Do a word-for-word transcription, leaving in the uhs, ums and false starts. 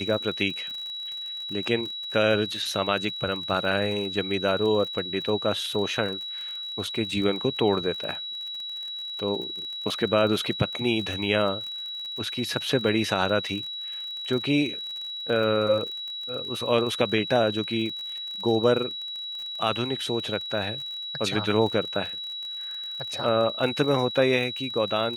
का प्रतीक है। लेकिन कर्ज, सामाजिक परंपराएं, जमींदारों और पंडितों का शोषण उसके जीवन को तोड़ देता है। तो उसके बाद उसकी पत्नी धनिया उसकी सबसे बड़ी सहारा थी, जो कि अ, अ, उस और उसका बेटा जो कि गोबर आधुनिक सोच रखता है और अच्छा। विद्रोह करता है। अच्छा। अ, अंत में होता यह है कि गोदान